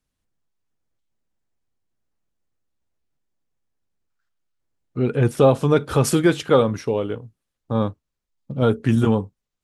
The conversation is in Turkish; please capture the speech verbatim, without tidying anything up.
Böyle etrafına kasırga çıkaran bir şövalye mi? Ha. Evet, bildim onu.